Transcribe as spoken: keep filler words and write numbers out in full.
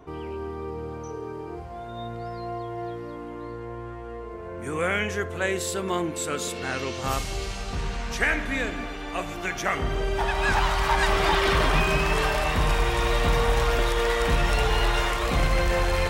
You earned your place amongst us, Smattlepop. Champion of the jungle.